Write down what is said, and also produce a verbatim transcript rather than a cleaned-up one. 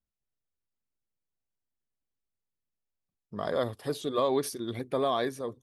مع تحسه اللي هو وصل الحته اللي هو عايزها